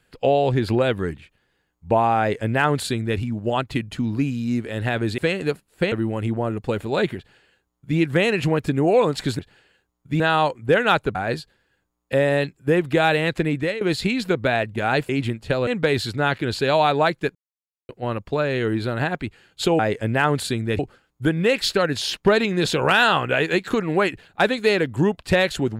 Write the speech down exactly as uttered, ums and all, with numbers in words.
all his leverage by announcing that he wanted to leave and have his fan, the fan everyone he wanted to play for the Lakers. The advantage went to New Orleans because the, now they're not the guys, and they've got Anthony Davis. He's the bad guy. Agent telling fan base is not going to say, oh, I like that, don't want to play, or he's unhappy. So by announcing that, the Knicks started spreading this around. I, they couldn't wait. I think they had a group text with